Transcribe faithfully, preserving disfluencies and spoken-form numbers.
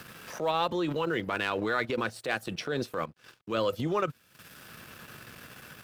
probably wondering by now where I get my stats and trends from. Well, if you want to